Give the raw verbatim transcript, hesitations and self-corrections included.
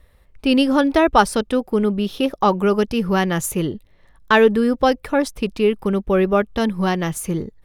তিনি ঘণ্টাৰ পাছতো কোনো বিশেষ অগ্ৰগতি হোৱা নাছিল আৰু দুয়োপক্ষৰ স্থিতিৰ কোনো পৰিৱৰ্তন হোৱা নাছিল।